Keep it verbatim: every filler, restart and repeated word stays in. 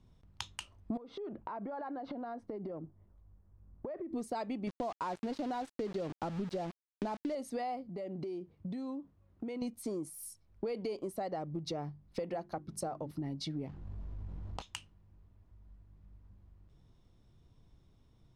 moshood abiola national stadium wey pipo sabi before as national stadium abuja na place where dem dey do many things wey dey inside abuja, federal capital of nigeria.